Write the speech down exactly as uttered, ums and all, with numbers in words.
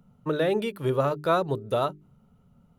समलैंगिक विवाह का मुद्दा